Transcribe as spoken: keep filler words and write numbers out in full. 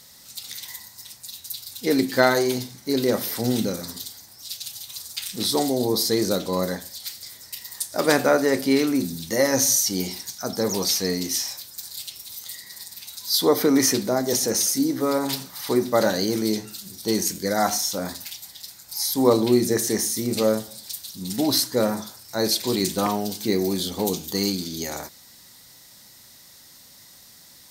Ele cai, ele afunda. Zombam vocês agora. A verdade é que ele desce até vocês. Sua felicidade excessiva foi para ele desgraça. Sua luz excessiva busca a escuridão que os rodeia.